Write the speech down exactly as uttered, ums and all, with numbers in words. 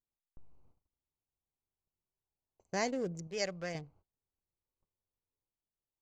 салют сбер б